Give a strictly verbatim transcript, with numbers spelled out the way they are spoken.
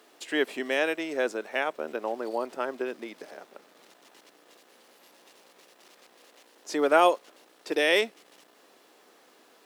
history of humanity has it happened, and only one time did it need to happen. See, without today,